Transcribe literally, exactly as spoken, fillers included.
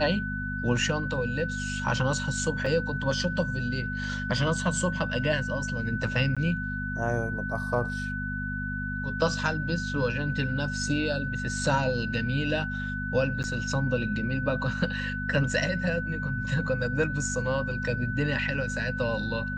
بتاعي والشنطة واللبس عشان اصحى الصبح. ايه كنت بشطف بالليل عشان اصحى الصبح ابقى جاهز اصلا، انت فاهمني. ايوه ما تاخرش. كنت اصحى البس واجنتل نفسي، البس الساعة الجميلة والبس الصندل الجميل بقى. كان ساعتها يا ابني كنت كنا بنلبس صنادل، كانت الدنيا حلوة ساعتها والله.